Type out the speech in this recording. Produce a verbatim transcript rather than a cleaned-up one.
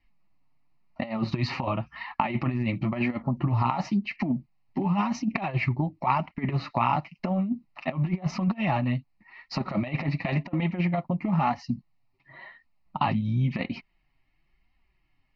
É, os dois fora. Aí, por exemplo, vai jogar contra o Racing, tipo, o Racing, cara, jogou quatro, perdeu os quatro, então é obrigação ganhar, né? Só que o América de Cali também vai jogar contra o Racing. Aí, velho.